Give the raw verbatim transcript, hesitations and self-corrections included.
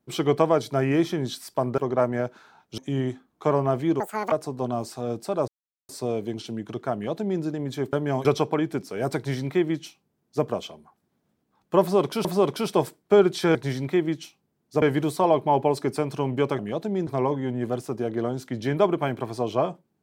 przygotować na jesień z pandemią w programie i koronawirus wraca do nas coraz większymi krokami. O tym między innymi dzisiaj w Premią Rzecz o Polityce. Jacek Nizinkiewicz, zapraszam. Profesor, Krzysztof, profesor Krzysztof Pyrcie-Nizinkiewicz, wirusolog Małopolskie Centrum Biotechnologii. O tym Technologii Uniwersytet Jagielloński. Dzień dobry, panie profesorze.